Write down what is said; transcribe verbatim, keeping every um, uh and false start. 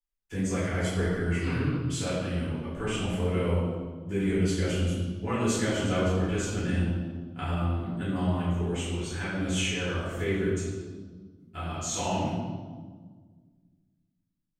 things like icebreakers or Mhm. set, you know, a personal photo, video discussions. One of the discussions I was a participant in, um, in an online course was having us share our favorite uh, song